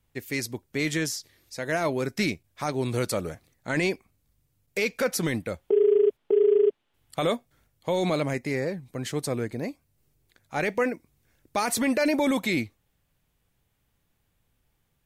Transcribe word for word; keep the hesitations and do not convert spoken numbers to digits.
ते Facebook pages सगळ्यावरती हा गोंधळ चालू आहे. आणि एकच मिनिटं. हॅलो. हो मला माहिती आहे, पण शो चालू आहे की नाही? अरे पण पाच मिनिटांनी बोलू की.